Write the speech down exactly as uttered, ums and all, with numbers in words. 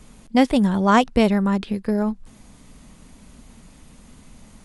Nothing I like better, my dear girl.